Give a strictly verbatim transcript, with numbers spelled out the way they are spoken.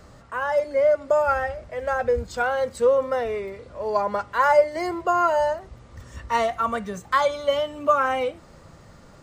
Island boy, and I've been trying to make. Oh, I'm an island boy. Hey, I'm a just island boy.